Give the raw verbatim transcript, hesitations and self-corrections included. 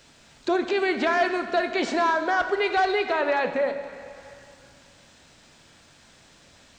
तुर्की में जाए नु टर्किश ना, मैं अपनी गल नहीं कर रहा थे।